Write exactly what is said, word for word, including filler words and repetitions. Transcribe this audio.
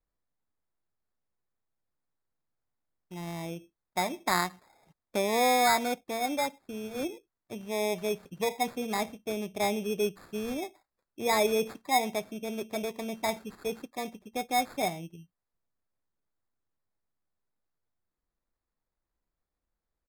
Ai, então tá. Tô anotando aqui, vou, vou, vou confirmar se tem no Prime direitinho, e aí eu te conto, assim, quando quando eu começar a assistir, eu te conto o que que eu tô achando.